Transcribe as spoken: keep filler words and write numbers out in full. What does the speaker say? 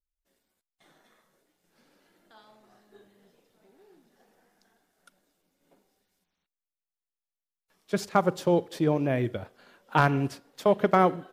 Just have a talk to your neighbour and talk about